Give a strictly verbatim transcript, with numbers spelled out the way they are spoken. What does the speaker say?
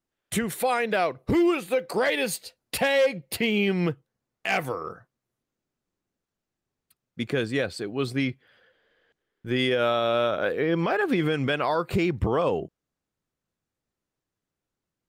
to find out who is the greatest tag team ever. Because yes, it was the the uh it might have even been R K Bro